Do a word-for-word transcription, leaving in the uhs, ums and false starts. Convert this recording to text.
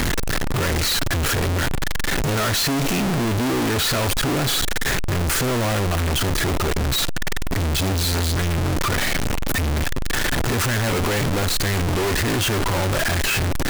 grace and favor. In our seeking, reveal yourself to us and fill our lives with your goodness. In Jesus' name we pray. Amen. Dear friend, have a great blessed day. The Lord hears your call to action.